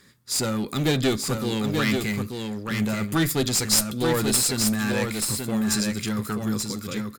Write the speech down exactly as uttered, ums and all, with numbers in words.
So I'm going to do a quick so little ranking, do a quick little ranking and uh, briefly just explore, uh, briefly the, just cinematic explore the cinematic performances of the Joker real quickly.